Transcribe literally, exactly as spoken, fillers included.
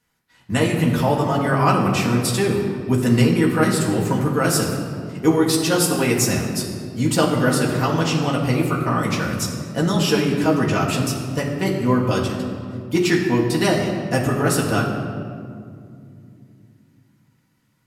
Now you can call them on your auto insurance too, with the Name Your Price tool from Progressive. It works just the way it sounds. You tell Progressive how much you want to pay for car insurance, and they'll show you coverage options that fit your budget. Get your quote today at progressive dot com.